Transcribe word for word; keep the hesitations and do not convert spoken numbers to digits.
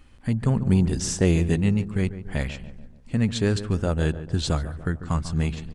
I don't mean to say that any great passion can exist without a desire for consummation.